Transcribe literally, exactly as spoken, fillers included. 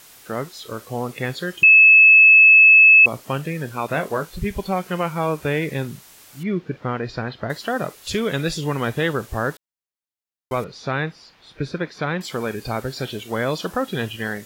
drugs or colon cancer, to about funding and how that worked, to people talking about how they and you could found a science-backed startup. Two, and this is one of my favorite parts, about science, specific science-related topics such as whales or protein engineering.